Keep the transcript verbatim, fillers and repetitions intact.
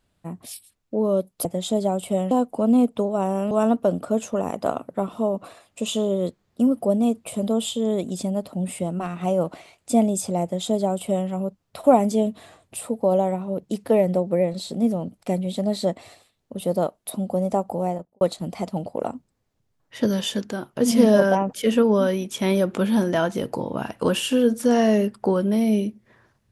我的社交圈在国内读完读完了本科出来的，然后就是因为国内全都是以前的同学嘛，还有建立起来的社交圈，然后突然间出国了，然后一个人都不认识，那种感觉真的是，我觉得从国内到国外的过程太痛苦了。是的，是的，而且嗯，有办法。其实我以前也不是很了解国外，我是在国内，